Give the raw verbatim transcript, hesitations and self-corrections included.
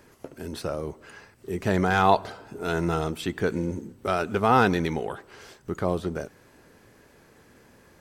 And so it came out, and um, she couldn't uh, divine anymore because of that.